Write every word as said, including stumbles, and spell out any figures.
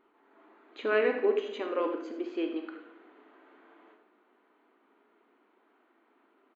Человек лучше, чем робот-собеседник.